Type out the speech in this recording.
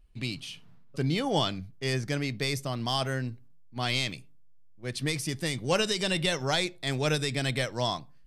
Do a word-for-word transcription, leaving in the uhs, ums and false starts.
Beach. The new one is going to be based on modern Miami, which makes you think, what are they going to get right and what are they going to get wrong?